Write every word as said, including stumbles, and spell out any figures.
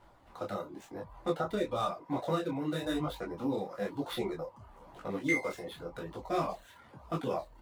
パターンですね。例えば、まあ、この間問題になりましたけど、えボクシングのあの井岡選手だったりとか、あとは